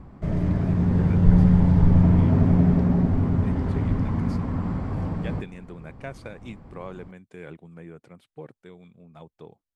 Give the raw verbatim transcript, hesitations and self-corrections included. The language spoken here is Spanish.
conseguir una casa. Ya teniendo una casa y probablemente algún medio de transporte, un, un auto